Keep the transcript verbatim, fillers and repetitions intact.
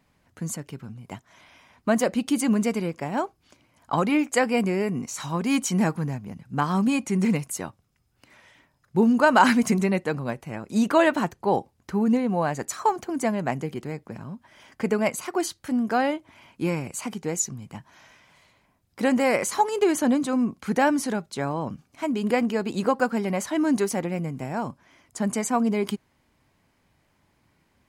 분석해 봅니다. 먼저 빅퀴즈 문제 드릴까요? 어릴 적에는 설이 지나고 나면 마음이 든든했죠. 몸과 마음이 든든했던 것 같아요. 이걸 받고 돈을 모아서 처음 통장을 만들기도 했고요. 그동안 사고 싶은 걸 예 사기도 했습니다. 그런데 성인 돼서는 좀 부담스럽죠. 한 민간 기업이 이것과 관련해 설문조사를 했는데요. 전체 성인을 기...